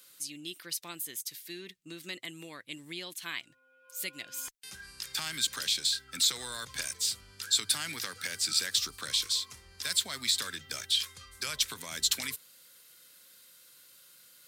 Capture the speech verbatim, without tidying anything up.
Unique responses to food, movement, and more in real time. Signos. Time is precious, and so are our pets. So time with our pets is extra precious. That's why we started Dutch. Dutch provides twenty